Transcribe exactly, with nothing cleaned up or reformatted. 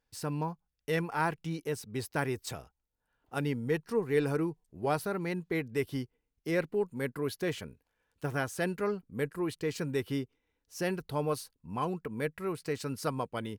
सम्म एमआरटिएस विस्तारित छ, अनि मेट्रो रेलहरू वासरमेनपेटदेखि एयरपोर्ट मेट्रो स्टेसन तथा central metro स्टेसनदेखि saint Thomas Mount metro स्टेसनसम्म पनि